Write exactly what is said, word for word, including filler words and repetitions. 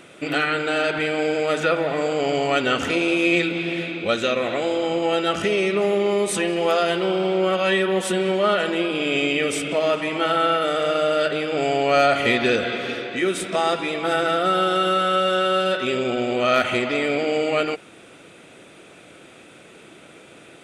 أعناب وزرع ونخيل وزرع ونخيل صنوان وغير صنوان يسقى بماء واحد يسقى بماء واحد